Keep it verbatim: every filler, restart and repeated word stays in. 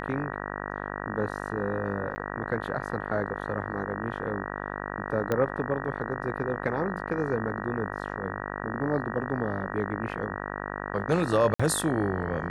كينج، بس آه، ما كانش احسن حاجة بصراحة، ما عجبنيش قوي. انت جربت برضو حاجات زي كده؟ كان عامل كده زي ماكدونالدز شوية. ماكدونالدز برضو ما بيعجبنيش قوي. ماكدونالدز اه بحسه